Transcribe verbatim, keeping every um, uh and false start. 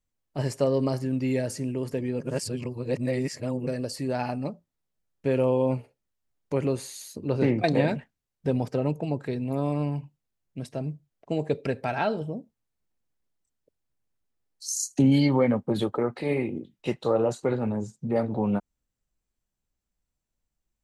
Has estado más de un día sin luz debido al resto de en la ciudad, ¿no? Pero pues los, los de Sí, claro. España demostraron como que no, no están como que preparados, ¿no? Sí, bueno, pues yo creo que, que todas las personas de alguna